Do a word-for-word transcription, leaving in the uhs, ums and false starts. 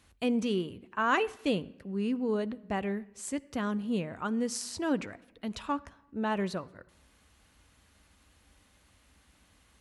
Indeed, I think we would better sit down here on this snowdrift and talk matters over.